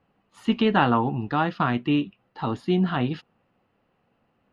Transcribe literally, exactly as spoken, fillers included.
司機大佬唔該快啲，頭先喺